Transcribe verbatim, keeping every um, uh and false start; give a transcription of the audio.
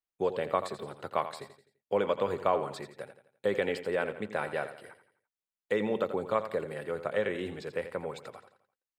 vuoteen kaksituhattakaksi, olivat ohi kauan sitten, eikä niistä jäänyt mitään jälkiä. Ei muuta kuin katkelmia, joita eri ihmiset ehkä muistavat.